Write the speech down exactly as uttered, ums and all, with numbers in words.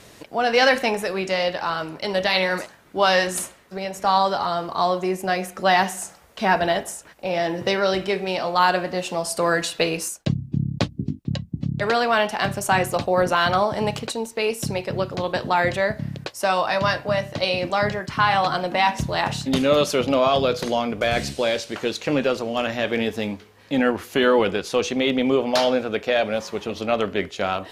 One of the other things that we did um, in the dining room was we installed um, all of these nice glass cabinets, and they really give me a lot of additional storage space. I really wanted to emphasize the horizontal in the kitchen space to make it look a little bit larger. So I went with a larger tile on the backsplash. And you notice there's no outlets along the backsplash because Kimberly doesn't want to have anything interfere with it. So she made me move them all into the cabinets, which was another big job.